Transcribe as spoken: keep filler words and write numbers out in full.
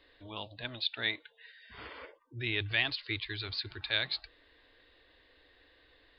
We'll demonstrate the advanced features of SuperText.